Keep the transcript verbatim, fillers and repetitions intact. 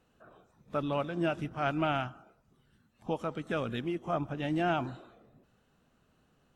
ตลอดระยะที่ผ่านมาพวกข้าพเจ้าได้มีความพยายาม